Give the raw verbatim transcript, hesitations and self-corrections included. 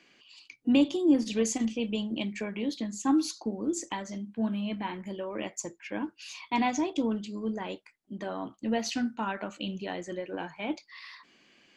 Making is recently being introduced in some schools, as in Pune, Bangalore, et cetera. And as I told you, like the western part of India is a little ahead.